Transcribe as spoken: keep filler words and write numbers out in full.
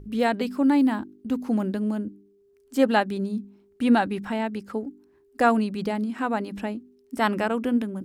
बियादैखौ नायना दुखु मोनदोंमोन जेब्ला बिनि बिमा बिफाया बिखौ गावनि बिदानि हाबानिफ्राय जानगाराव दोनदोंमोन।